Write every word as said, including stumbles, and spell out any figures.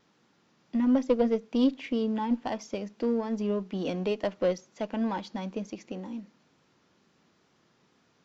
Number sequence is T three nine five six two one zero B and date of birth second March nineteen sixty-nine.